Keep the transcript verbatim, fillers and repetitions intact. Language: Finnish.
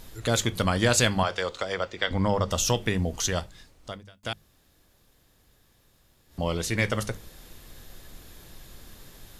käskyttämään jäsenmaita, jotka eivät ikään kuin noudata sopimuksia tai mitään tämmöille. Siinä ei tämmöistä